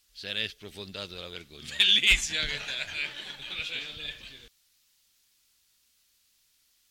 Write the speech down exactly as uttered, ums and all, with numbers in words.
sarei sprofondato dalla vergogna. Bellissima che